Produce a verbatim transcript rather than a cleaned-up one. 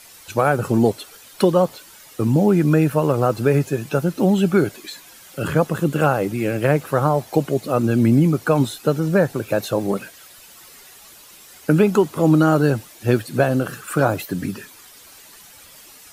zwaardige lot, totdat een mooie meevaller laat weten dat het onze beurt is. Een grappige draai die een rijk verhaal koppelt aan de minieme kans dat het werkelijkheid zal worden. Een winkelpromenade heeft weinig fraais te bieden.